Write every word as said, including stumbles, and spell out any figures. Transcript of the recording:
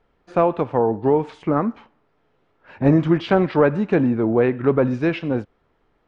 out of our growth slump, and it will change radically the way globalization has